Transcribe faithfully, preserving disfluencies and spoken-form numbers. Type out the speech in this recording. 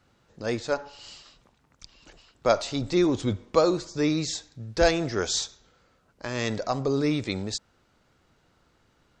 later. But he deals with both these dangerous and unbelieving mistakes.